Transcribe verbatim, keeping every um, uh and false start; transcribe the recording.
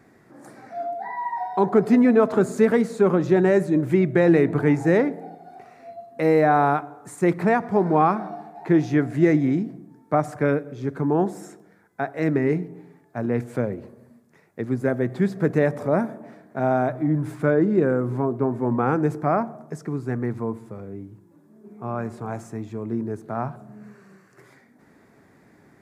On continue notre série sur Genèse, une vie belle et brisée. Et euh, c'est clair pour moi que je vieillis parce que je commence à aimer les feuilles. Et vous avez tous peut-être euh, une feuille euh, dans vos mains, n'est-ce pas? Est-ce que vous aimez vos feuilles? Oh, elles sont assez jolies, n'est-ce pas?